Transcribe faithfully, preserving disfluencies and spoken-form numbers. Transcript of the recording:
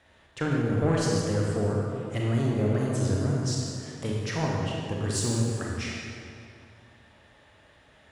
Turning their horses, therefore, and laying their lances in rest, they charged the pursuing French.